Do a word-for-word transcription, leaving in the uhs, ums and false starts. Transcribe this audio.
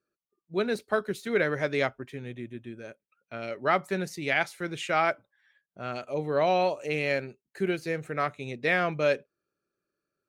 when has Parker Stewart ever had the opportunity to do that? Uh, Rob Phinisee asked for the shot uh, overall, and kudos to him for knocking it down. But